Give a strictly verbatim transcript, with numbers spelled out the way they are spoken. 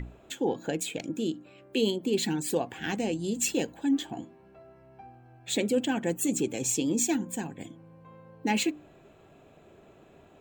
处和全地，并地上所爬的一切昆虫。神就照着自己的形象造人，乃是